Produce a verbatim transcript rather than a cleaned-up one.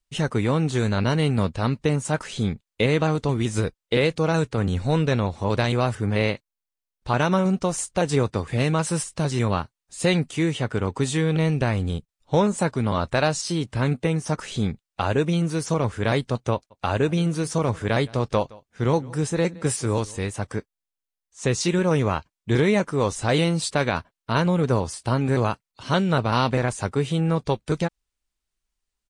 せんきゅうひゃくよんじゅうななねんの短編作品、About with A Trout日本での邦題は不明。パラマウントスタジオとフェーマススタジオは、せんきゅうひゃくろくじゅうねんだいに、本作の新しい短編作品、アルビンズソロフライトと、アルビンズソロフライトと、フロッグスレッグスを制作。セシル・ロイは、ルル役を再演したが、アーノルド・スタングは、ハンナ・バーベラ作品のトップキャ